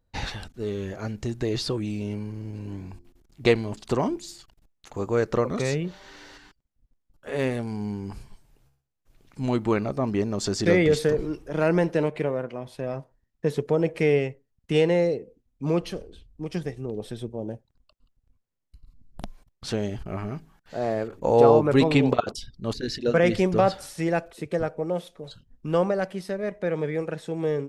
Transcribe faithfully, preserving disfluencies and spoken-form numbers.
De, antes de eso vi um, Game of Thrones, Juego de Tronos. Ok. Em, muy buena también, no sé si lo has Sí, yo sé, visto. realmente no quiero verla, o sea, se supone que tiene muchos, muchos desnudos, se supone. Sí, ajá. Eh, yo O me Breaking pongo, Bad, no sé si lo has Breaking visto. Bad sí, la, sí que la conozco. No me la quise ver, pero me vi un resumen